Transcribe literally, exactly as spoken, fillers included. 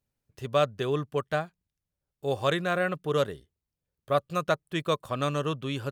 ଥିବା ଦେଉଲପୋଟା ଓ ହରିନାରାୟଣପୁରରେ ପ୍ରତ୍ନତାତ୍ତ୍ୱିକ ଖନନରୁ ଦୁଇ ହ